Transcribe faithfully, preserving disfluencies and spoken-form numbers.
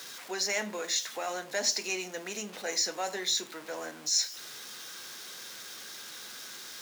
was ambushed while investigating the meeting place of other supervillains.